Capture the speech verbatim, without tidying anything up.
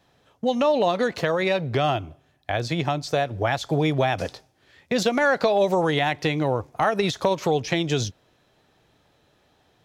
will no longer carry a gun as he hunts that wascoey wabbit. Is America overreacting, or are these cultural changes